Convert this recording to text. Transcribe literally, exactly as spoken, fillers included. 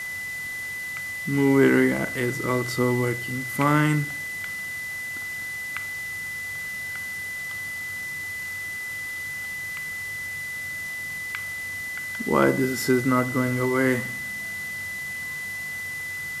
Move area is also working fine. Why this is not going away?